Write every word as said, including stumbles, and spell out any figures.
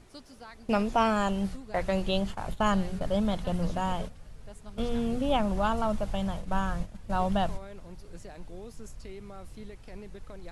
น้ำตาลกับกางเกงขาสั้นจะได้แมทกับหนูได้อืมพี่อยากรู้ว่าเราจะไปไหนบ้างเราแบบ